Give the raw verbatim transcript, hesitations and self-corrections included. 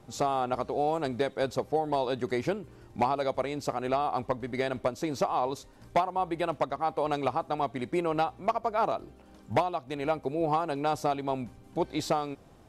Sa nakatuon ang DepEd sa formal education, mahalaga pa rin sa kanila ang pagbibigay ng pansin sa A L S para mabigyan ng pagkakataon ng lahat ng mga Pilipino na makapag-aral. Balak din nilang kumuha ng nasa limampu't isang